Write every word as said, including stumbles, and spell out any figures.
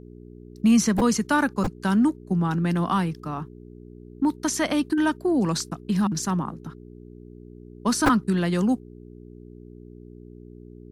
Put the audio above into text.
niin se voisi tarkoittaa nukkumaan menoaikaa, mutta se ei kyllä kuulosta ihan samalta. Osaan kyllä jo lukea